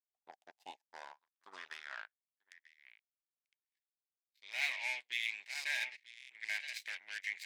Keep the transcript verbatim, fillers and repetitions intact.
quote-unquote, uh, the way they are. So that all being said, we're going to have to start merging